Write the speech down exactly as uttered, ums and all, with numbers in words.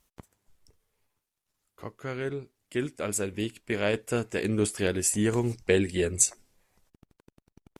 Cockerill gilt als ein Wegbereiter der Industrialisierung Belgiens.